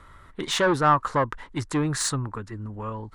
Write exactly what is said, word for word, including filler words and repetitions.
It shows our club is doing some good in the world.